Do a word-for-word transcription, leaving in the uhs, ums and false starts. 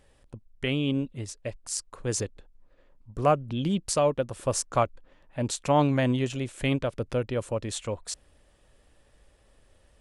The pain is exquisite. Blood leaps out at the first cut, and strong men usually faint after thirty or forty strokes.